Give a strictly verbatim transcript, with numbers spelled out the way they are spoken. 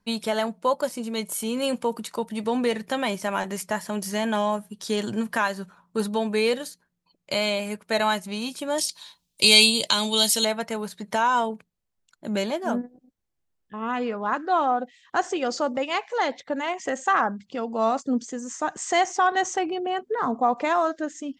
vi que ela é um pouco assim de medicina e um pouco de corpo de bombeiro também, chamada Estação dezenove, que ele- no caso, os bombeiros é, recuperam as vítimas e aí a ambulância leva até o hospital. É bem legal. Hum, ai, eu adoro. Assim, eu sou bem eclética, né? Você sabe que eu gosto, não precisa só- ser só nesse segmento, não. Qualquer outro, assim.